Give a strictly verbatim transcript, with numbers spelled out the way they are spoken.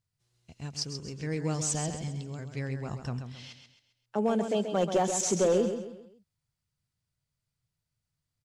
Absolutely. Very well said, and you are very welcome. I want to thank my guests today.